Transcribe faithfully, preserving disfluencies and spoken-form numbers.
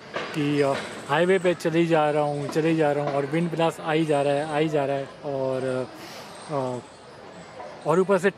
कि हाईवे पे चली जा रहा हूँ चले जा रहा हूँ और विंड ब्लास्ट आ ही जा रहा है आ ही जा रहा है और और ऊपर से